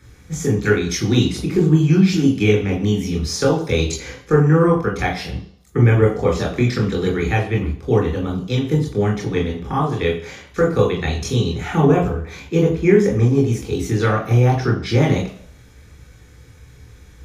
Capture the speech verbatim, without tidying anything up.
less than thirty-two weeks, because we usually give magnesium sulfate for neuroprotection. Remember, of course, that preterm delivery has been reported among infants born to women positive for COVID nineteen. However, it appears that many of these cases are iatrogenic